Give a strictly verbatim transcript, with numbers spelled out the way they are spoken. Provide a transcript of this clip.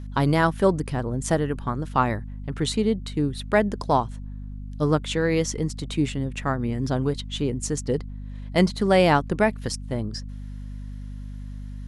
I now filled the kettle and set it upon the fire, and proceeded to spread the cloth, a luxurious institution of Charmian's on which she insisted, and to lay out the breakfast things.